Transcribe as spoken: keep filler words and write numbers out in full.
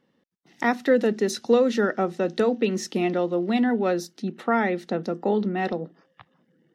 After the disclosure of the doping scandal, the winner was deprived of the gold medal.